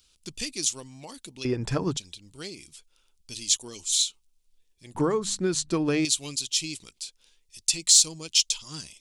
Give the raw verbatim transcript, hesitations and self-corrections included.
The pig is remarkably intelligent and brave, but he's gross. And grossness delays one's achievement. It takes so much time.